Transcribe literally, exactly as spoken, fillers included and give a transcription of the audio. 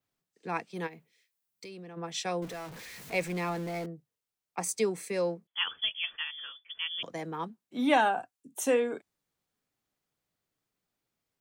like, you know, demon on my shoulder every now and then. I still feel their mum. Yeah, so